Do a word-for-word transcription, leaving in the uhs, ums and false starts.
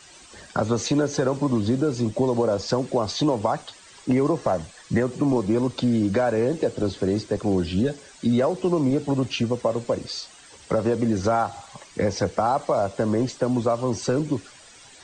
As vacinas serão produzidas em colaboração com a Sinovac e Eurofarm, dentro do modelo que garante a transferência de tecnologia e autonomia produtiva para o país. Para viabilizar essa etapa, também estamos avançando